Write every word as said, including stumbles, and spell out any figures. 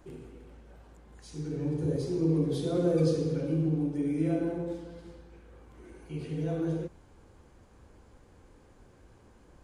Siempre me gusta decirlo cuando se habla del centralismo montevideano, en general